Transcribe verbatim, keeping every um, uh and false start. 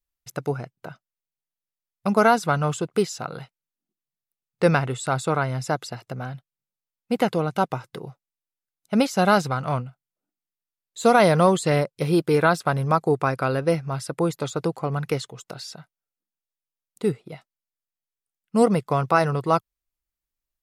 Mistä puhetta? Onko rasva noussut pissalle? Tömähdys saa Sorajan säpsähtämään. Mitä tuolla tapahtuu? Ja missä Razvan on? Soraja nousee ja hiipii Razvanin makuupaikalle Vehmaassa puistossa Tukholman keskustassa. Tyhjä. Nurmikko on painunut lak...